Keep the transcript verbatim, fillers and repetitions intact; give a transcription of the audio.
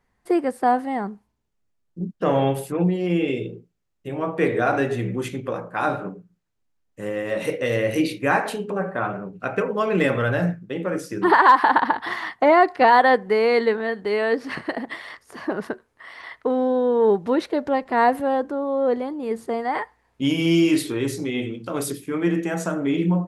Sei que você tá vendo. Então, o filme tem uma pegada de busca implacável, é, é, resgate implacável. Até o nome lembra, né? Bem parecido. É a cara dele, meu Deus. O Busca Implacável é do Liam Neeson, né? Isso, esse mesmo. Então, esse filme ele tem essa mesma